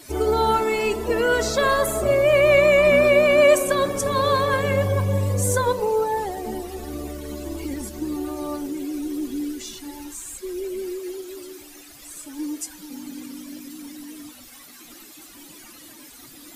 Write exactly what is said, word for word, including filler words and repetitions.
Glory you shall see sometime, somewhere. His glory you shall see sometime.